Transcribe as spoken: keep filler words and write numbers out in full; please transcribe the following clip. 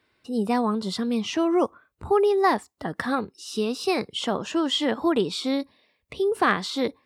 请你在网址上面输入 polylove 点 com 斜线手术室护理师，拼法是